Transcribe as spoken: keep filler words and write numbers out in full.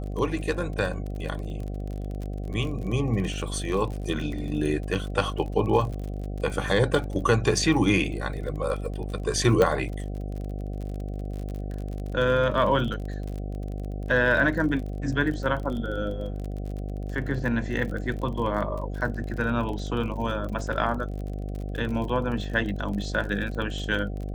قُل لي كده أنت يعني مين مين من الشخصيات اللي تاخ تاخده قدوة في حياتك وكان تأثيره إيه؟ يعني لمّا أخدته كان تأثيره إيه عليك؟ آآ أقول لك، آآ أنا كان بالنسبة لي بصراحة ال فكرة إن في يبقى في قدوة أو حد كده اللي أنا بابُص له إن هو مثل أعلى، الموضوع ده مش هين أو مش سهل، لإن أنت مش